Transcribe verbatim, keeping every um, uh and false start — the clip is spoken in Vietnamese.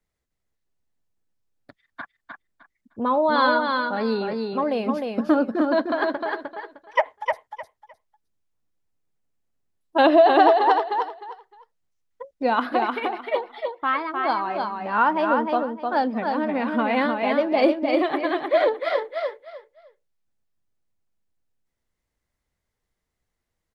Máu máu uh, gọi gì gọi gì máu liều máu liều rồi khoái lắm rồi. rồi đó thấy Hương có có lên rồi đó rồi á kể tiếp đi đi